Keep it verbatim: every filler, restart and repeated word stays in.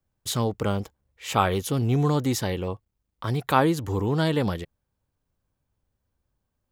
दिसां उपरांत शाळेचो निमणो दीस आयलो आनी काळीज भरून आयलें म्हाजें.